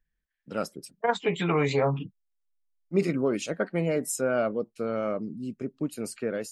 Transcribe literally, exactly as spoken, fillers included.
Здравствуйте. Здравствуйте, друзья. Дмитрий Львович, а как меняется вот э, и при путинской России